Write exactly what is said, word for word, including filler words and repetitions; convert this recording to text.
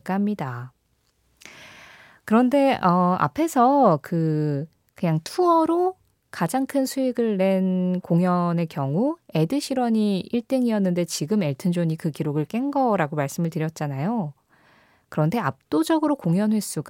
갑니다. 그런데 어, 앞에서 그 그냥 투어로 가장 큰 수익을 낸 공연의 경우 에드 시런이 일 등이었는데 지금 엘튼 존이 그 기록을 깬 거라고 말씀을 드렸잖아요. 그런데 압도적으로 공연 횟수가